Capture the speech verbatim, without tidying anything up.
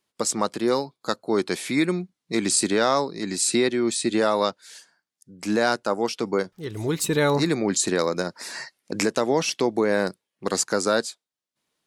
посмотрел какой-то фильм или сериал, или серию сериала для того, чтобы... Или мультсериал. Или мультсериала, да. Для того, чтобы рассказать